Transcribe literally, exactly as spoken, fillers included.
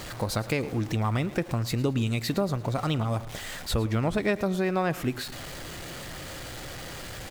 cosas que últimamente están siendo bien exitosas, son cosas animadas. So, yo no sé qué está sucediendo a Netflix.